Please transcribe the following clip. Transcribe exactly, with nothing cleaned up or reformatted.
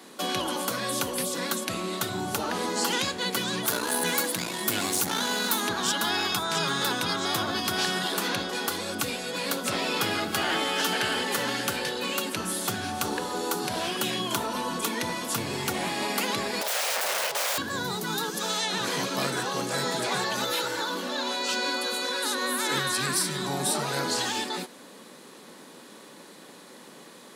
Si bon, si merci.